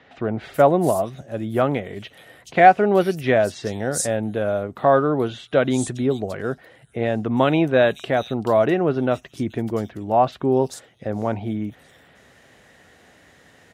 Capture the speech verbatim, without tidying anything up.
Catherine fell in love at a young age. Catherine was a jazz singer, and uh, Carter was studying to be a lawyer. And the money that Catherine brought in was enough to keep him going through law school. And when he